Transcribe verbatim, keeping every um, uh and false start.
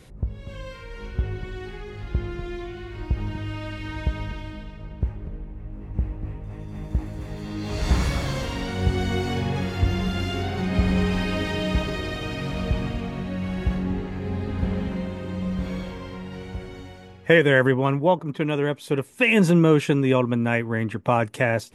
Hey there, everyone. Welcome to another episode of Fans in Motion, the Ultimate Night Ranger podcast.